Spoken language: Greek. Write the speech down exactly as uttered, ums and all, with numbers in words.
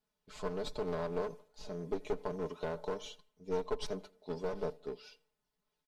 Οι φωνές των άλλων, σαν μπήκε ο Πανουργάκος, διέκοψαν την κουβέντα τους.